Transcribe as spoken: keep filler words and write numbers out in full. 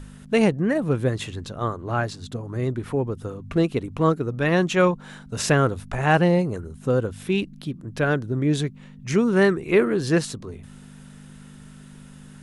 They had never ventured into Aunt Liza's domain before, but the plinkety-plunk of the banjo, the sound of padding, and the thud of feet keeping time to the music drew them irresistibly.